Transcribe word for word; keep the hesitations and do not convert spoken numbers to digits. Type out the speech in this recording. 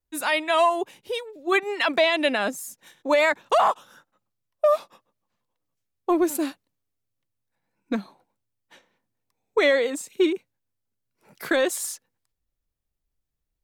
I know he wouldn't abandon us. Where? Oh! Oh! What was that? No. Where is he? Chris?